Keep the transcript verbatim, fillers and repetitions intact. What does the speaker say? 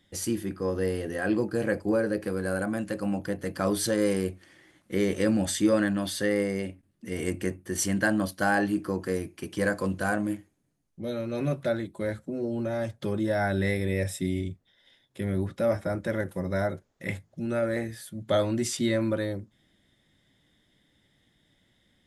específico de, de algo que recuerde que verdaderamente como que te cause eh, emociones, no sé, eh, que te sientas nostálgico, que, que quiera contarme. Bueno, no nostálgico, es como una historia alegre así que me gusta bastante recordar. Es una vez para un diciembre.